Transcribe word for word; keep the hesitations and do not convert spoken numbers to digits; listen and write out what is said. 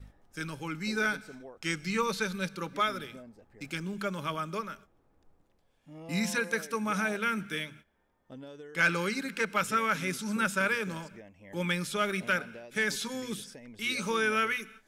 Se nos olvida que Dios es nuestro Padre y que nunca nos abandona. Y dice el texto más adelante que al oír que pasaba Jesús Nazareno, comenzó a gritar: Jesús, hijo de David.